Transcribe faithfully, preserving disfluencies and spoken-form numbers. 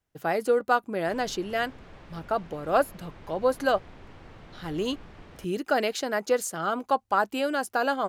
Wifi जोडपाक मेळनाशिल्ल्यान म्हाका बरोच धक्को बसलो. हालीं थीर कनॅक्शनाचेर सामको पातयेवन आसतालों हांव.